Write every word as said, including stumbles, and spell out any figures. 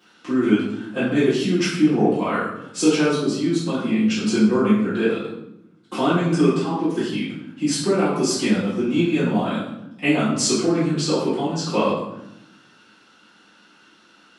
brooded, and made a huge funeral pyre, such as was used by the ancients in burning their dead. Climbing to the top of the heap, he spread out the skin of the Nemean lion, and, supporting himself upon his club,